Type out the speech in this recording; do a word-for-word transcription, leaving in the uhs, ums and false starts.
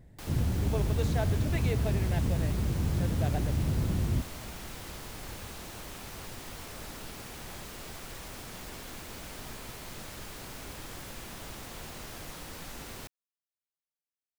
دوباره خدا شب به تو بگه یه کاری رو نکنه. شاید بغل دست